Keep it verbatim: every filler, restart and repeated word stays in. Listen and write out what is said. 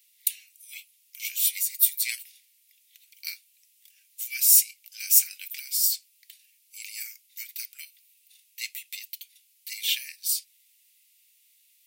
Oui, je suis étudiant. Ah, voici la salle de classe. Il y a un tableau, des pupitres, des chaises.